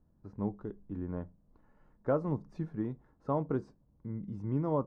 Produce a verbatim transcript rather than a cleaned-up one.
с наука или не. Казано в цифри, само през изминалата